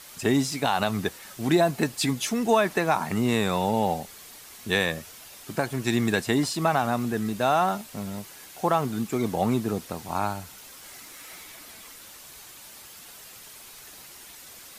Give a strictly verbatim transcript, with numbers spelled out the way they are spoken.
제이 씨가 안 하면 돼. 우리한테 지금 충고할 때가 아니에요. 예. 부탁 좀 드립니다. 제이 씨만 안 하면 됩니다. 어, 코랑 눈 쪽에 멍이 들었다고. 아.